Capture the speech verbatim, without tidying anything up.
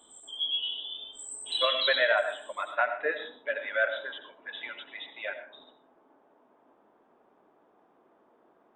Són venerades com a santes per diverses confessions cristianes.